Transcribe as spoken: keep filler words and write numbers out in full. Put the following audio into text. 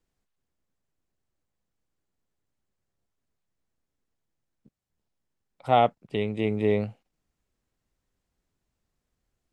ครับจริงจริงจริง